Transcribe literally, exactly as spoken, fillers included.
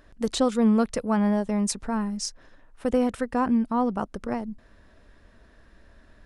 The children looked at one another in surprise, for they had forgotten all about the bread.